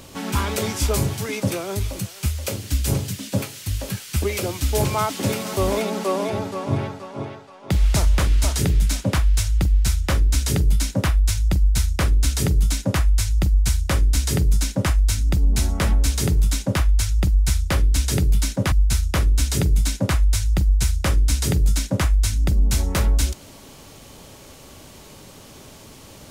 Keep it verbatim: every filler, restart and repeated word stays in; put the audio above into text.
I need some freedom, freedom for my people.